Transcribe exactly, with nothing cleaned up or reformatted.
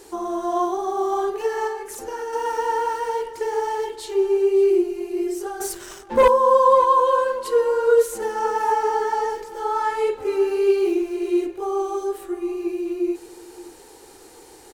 Long expected Jesus, born to set thy people free.